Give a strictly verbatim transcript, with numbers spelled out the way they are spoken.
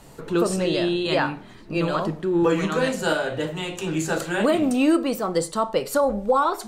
closely familiar. and yeah. you know, know what to do. But you guys are definitely making research, right? We're newbies on this topic. So whilst